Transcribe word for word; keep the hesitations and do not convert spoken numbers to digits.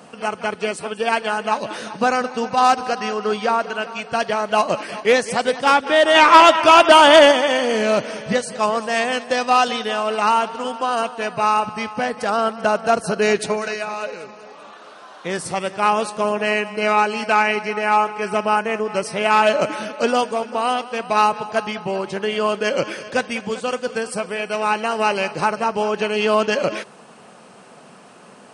दर दर्जे समझा जाता, मरण तू बाद कदी उन्होंने याद न किया जाता। ये सदका मेरे आका दा है जिस कौनैन दे वाली ने औलाद नू मां ते बाप दी पहचान दा दर्स दे छोड़िया। ये सदका उस कौनैन दे वाली दा है जिन्हें आके जमाने नू दसिया है लोगों मां ते बाप कदी बोझ नहीं होंदे, कदी बुजुर्ग ते सफेद वाला वाले घर दा बोझ नहीं होंदे।